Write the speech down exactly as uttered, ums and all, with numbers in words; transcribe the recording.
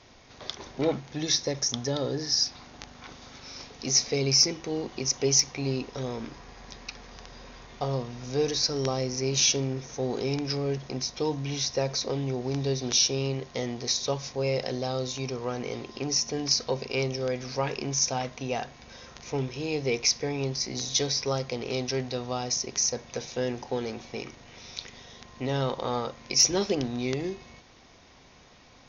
what BlueStacks does is fairly simple. It's basically um, a virtualization for Android. Install BlueStacks on your Windows machine, and the software allows you to run an instance of Android right inside the app. From here, the experience is just like an Android device, except the phone calling thing. Now, uh, it's nothing new.